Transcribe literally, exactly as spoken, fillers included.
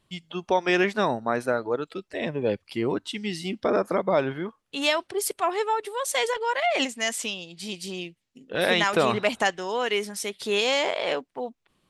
E do Palmeiras não, mas agora eu tô tendo, velho. Porque o timezinho pra dar trabalho, viu? E é o principal rival de vocês agora, é eles, né? Assim, de, de É, final de então. Libertadores, não sei o quê. O, o